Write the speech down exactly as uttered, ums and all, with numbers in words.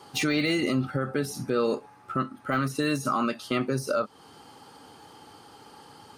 Situated in purpose-built premises on the campus of